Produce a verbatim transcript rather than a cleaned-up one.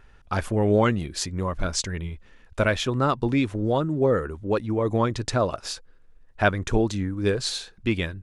I forewarn you, Signor Pastrini, that I shall not believe one word of what you are going to tell us. Having told you this, begin.